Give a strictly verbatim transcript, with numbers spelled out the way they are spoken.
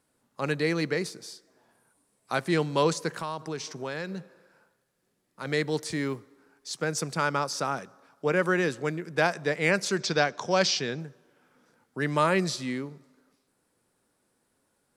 on a daily basis. I feel most accomplished when I'm able to spend some time outside. Whatever it is, when that the answer to that question reminds you